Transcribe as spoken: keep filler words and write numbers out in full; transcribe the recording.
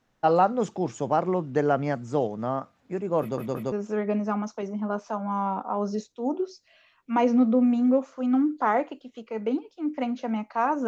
Dall'anno scorso, parlo della minha zona, io ricordo... Do, do... organizar umas coisas em relação a, aos estudos, mas no domingo eu fui num parque que fica bem aqui em frente à minha casa,